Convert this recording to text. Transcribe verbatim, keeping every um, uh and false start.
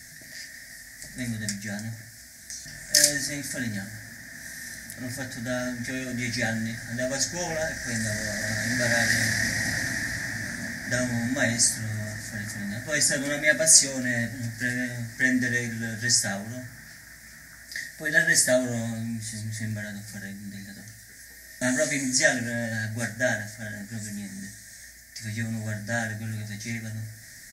Vengo da Viggiano. Eh, sei Falegnano. L'ho fatto da avevo dieci anni. Andavo a scuola e poi andavo a imparare da un maestro a fare il falegname. Poi è stata una mia passione pre prendere il restauro. Poi dal restauro mi sono imparato a fare il modellatore. Ma proprio iniziare a guardare, a fare proprio niente. Ti facevano guardare quello che facevano.